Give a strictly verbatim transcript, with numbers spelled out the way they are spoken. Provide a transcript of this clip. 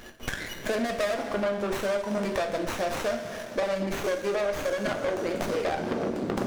Forma part com a impulsor de comunitat en xarxa de la iniciativa Barcelona Open Data.